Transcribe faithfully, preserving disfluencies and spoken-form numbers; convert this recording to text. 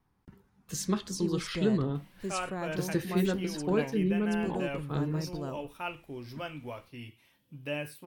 Das macht es umso schlimmer, dass der Fehler bis heute niemandem aufgefallen ist.